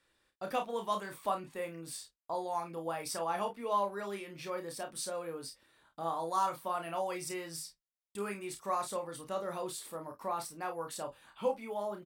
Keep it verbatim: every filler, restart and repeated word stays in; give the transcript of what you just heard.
a couple of other fun things along the way. So I hope you all really enjoyed this episode. It was uh, a lot of fun, and always is, doing these crossovers with other hosts from across the network. So I hope you all